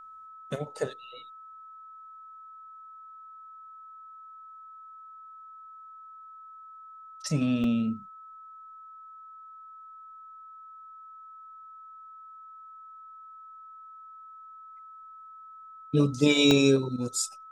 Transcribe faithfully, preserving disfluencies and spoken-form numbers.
Eu creio. Sim, meu Deus.